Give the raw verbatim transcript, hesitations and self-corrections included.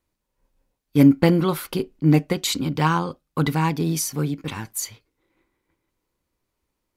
Jen pendlovky netečně dál odvádějí svoji práci.